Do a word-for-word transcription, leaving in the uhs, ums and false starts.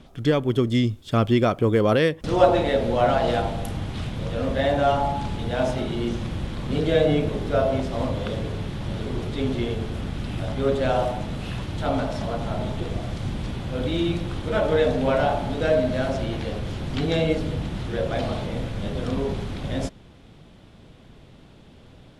ဒုတိယဗိုလ်ချုပ်ကြီးရှာပြေးကပြောခဲ့ပါတယ်။တို့ကတကယ်ဘူဝါဒအရကျွန်တော်တိုင်းသားဒီညာစီငင်းကြရေးကိုကြားပြီးဆောင်တယ်ကျင်းချင်းပြောချချမှတ်ဆောင်ထားပြီးဖြစ်ပါတယ်။ဒီခုနပြောတဲ့ဘူဝါဒလူသားဒီညာစီတဲ့ငင်းကြရေးဆိုတဲ့ဘိုင်းမှာလည်းကျွန်တော်တို့